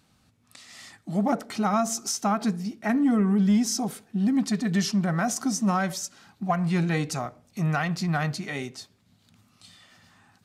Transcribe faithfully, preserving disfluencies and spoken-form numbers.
Robert Claas started the annual release of limited edition Damascus knives one year later, in nineteen ninety-eight.